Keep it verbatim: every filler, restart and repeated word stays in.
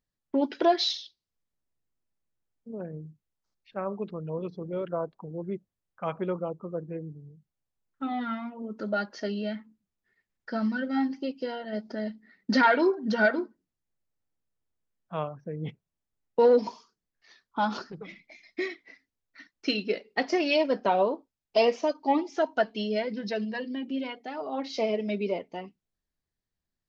Toothbrush. नहीं, शाम को थोड़ा, वो तो सुबह और रात को, वो भी काफी लोग रात को करते भी नहीं है। हाँ वो तो बात सही है। कमर बांध के क्या रहता है? झाड़ू झाड़ू। हाँ सही है। ओ हाँ। ठीक है, अच्छा ये बताओ, ऐसा कौन सा पति है जो जंगल में भी रहता है और शहर में भी रहता है?